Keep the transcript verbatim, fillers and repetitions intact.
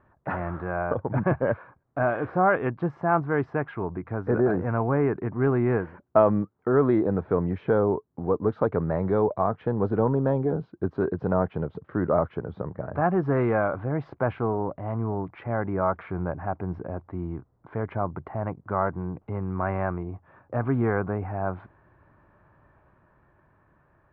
And uh, oh, uh, it's hard. It just sounds very sexual because it uh, in a way it, it really is. Um, early in the film, you show what looks like a mango auction. Was it only mangoes? It's a it's an auction of fruit auction of some kind. That is a uh, very special annual charity auction that happens at the Fairchild Botanic Garden in Miami. Every year they have